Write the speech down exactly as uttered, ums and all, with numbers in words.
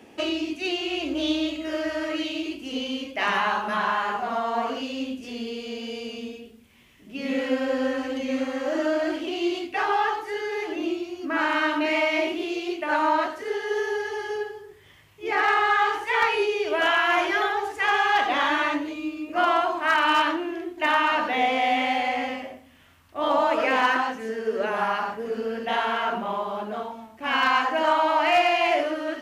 いち肉いち卵いち牛乳ひとつに豆ひとつ野菜はよさらにご飯食べおやつは果物数え